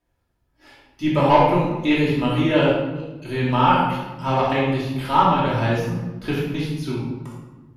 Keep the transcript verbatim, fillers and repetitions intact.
Die Behauptung, Erich Maria Remarque habe eigentlich Cramer geheißen, trifft nicht zu.